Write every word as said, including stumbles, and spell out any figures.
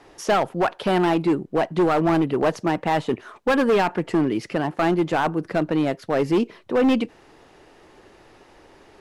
self. What can I do? What do I want to do? What's my passion? What are the opportunities? Can I find a job with company X Y Z? Do I need to